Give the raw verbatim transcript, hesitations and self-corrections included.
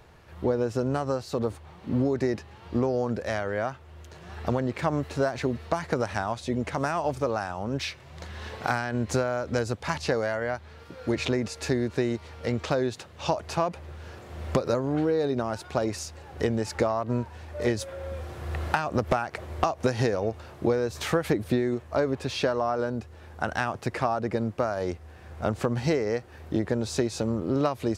where there's another sort of wooded, lawned area. And when you come to the actual back of the house, you can come out of the lounge, and uh, there's a patio area which leads to the enclosed hot tub. But the really nice place in this garden is out the back, up the hill, where there's a terrific view over to Shell Island and out to Cardigan Bay. And from here you're going to see some lovely